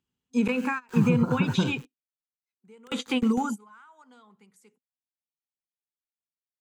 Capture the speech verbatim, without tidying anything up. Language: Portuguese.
E vem cá, e de noite, de noite tem luz lá ou não? Tem que ser